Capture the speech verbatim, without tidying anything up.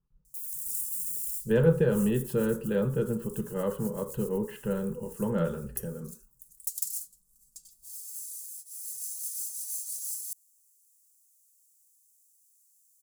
Während der Armeezeit lernte er den Fotografen Arthur Rothstein auf Long Island kennen.